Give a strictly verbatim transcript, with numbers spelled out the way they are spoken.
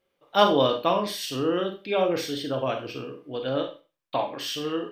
按我当时第二个实习的话，就是我的导师